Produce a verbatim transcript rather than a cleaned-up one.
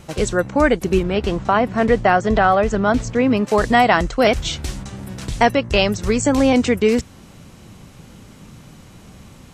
is reported to be making five hundred thousand dollars a month streaming Fortnite on Twitch. Epic Games recently introduced